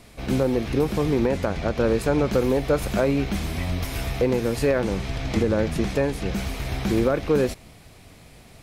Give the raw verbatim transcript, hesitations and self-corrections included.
donde el triunfo es mi meta. Atravesando tormentas hay en el océano de la existencia. Mi barco de